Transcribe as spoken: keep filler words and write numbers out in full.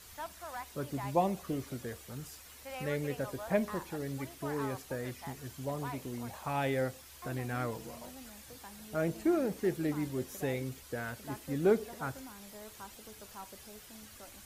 but with one crucial difference, namely that the temperature in Victoria Station is one degree higher than in our world. Now, intuitively, we would think that if you look at